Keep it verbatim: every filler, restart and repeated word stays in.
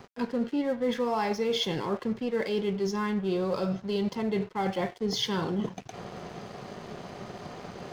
A computer visualization or computer-aided design view of the intended project is shown.